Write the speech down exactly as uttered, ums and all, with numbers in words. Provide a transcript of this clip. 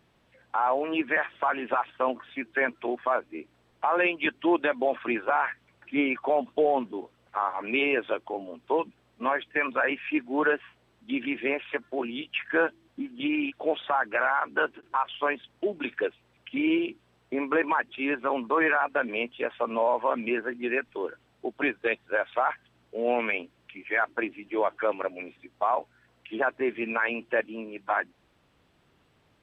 a universalização que se tentou fazer. Além de tudo, é bom frisar que, compondo a mesa como um todo, nós temos aí figuras de vivência política e de consagradas ações públicas que emblematizam douradamente essa nova mesa diretora. O presidente Zé Sarto, um homem que já presidiu a Câmara Municipal, que já teve na interinidade